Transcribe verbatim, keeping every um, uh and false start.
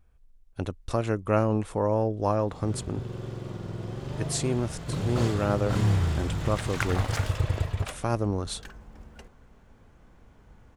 and a pleasure ground for all wild huntsmen. It seemeth to me rather, and preferably, fathomless.